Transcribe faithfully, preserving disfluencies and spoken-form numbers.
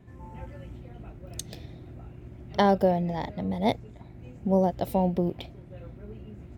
I'll go into that in a minute. We'll let the phone boot.